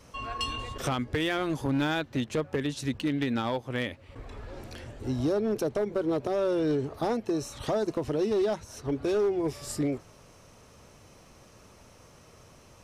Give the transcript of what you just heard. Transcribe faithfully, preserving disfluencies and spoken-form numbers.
Jampeyan Juna Ticho Perichrikin Linaojre. Yan Chatón Pernatal antes, Jade Cofradía ya, Jampeyan sin